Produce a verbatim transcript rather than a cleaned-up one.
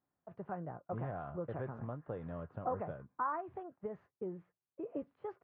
have to find out. Okay, yeah. we'll check on it. If it's monthly, no, it's not okay. worth it. I think this is, it's just